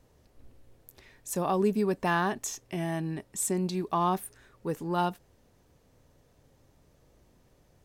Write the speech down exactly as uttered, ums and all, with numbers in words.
So I'll leave you with that and send you off with love,